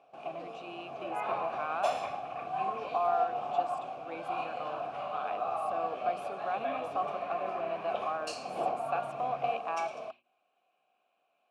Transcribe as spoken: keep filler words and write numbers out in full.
energy these people have, you are just raising your own vibe. So by surrounding myself with other women that are successful A F